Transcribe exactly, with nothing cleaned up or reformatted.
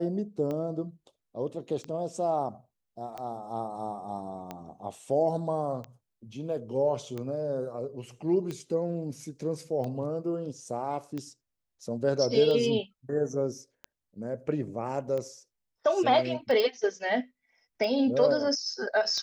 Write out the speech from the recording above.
imitando. A outra questão é essa, a, a, a, a forma de negócio, né? Os clubes estão se transformando em S A Fs, são verdadeiras Sim. empresas, né, privadas. São sem... mega empresas, né? Tem é. todas as, as